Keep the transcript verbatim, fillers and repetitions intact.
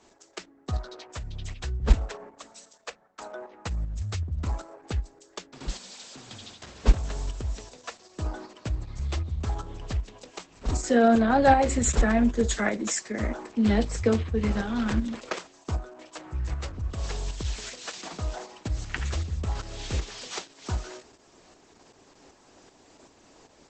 So now guys, it's time to try this skirt. Let's go put it on.